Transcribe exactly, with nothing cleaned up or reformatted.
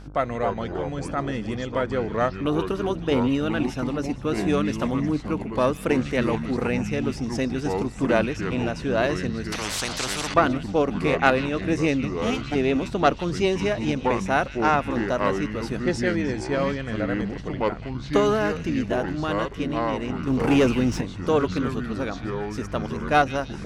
panorama y cómo está Medellín y el Valle de Aburrá. Nosotros hemos venido analizando la situación, estamos muy preocupados frente a la ocurrencia de los incendios estructurales en las ciudades, en nuestros centros urbanos, porque ha venido creciendo y debemos tomar conciencia y empezar a afrontar la situación. ¿Qué se evidencia hoy en el área metropolitana? Toda actividad humana tiene inherente un riesgo de incendio, todo lo que nosotros hagamos, si estamos en casa,